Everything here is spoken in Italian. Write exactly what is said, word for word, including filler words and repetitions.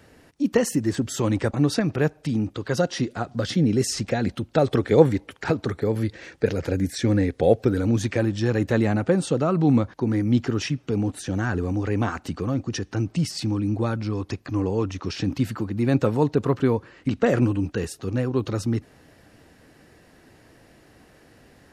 I testi dei Subsonica hanno sempre attinto Casacci a bacini lessicali tutt'altro che ovvi e tutt'altro che ovvi per la tradizione pop della musica leggera italiana. Penso ad album come Microchip emozionale o Amore ematico, no? In cui c'è tantissimo linguaggio tecnologico, scientifico, che diventa a volte proprio il perno d'un testo, neurotrasmettente.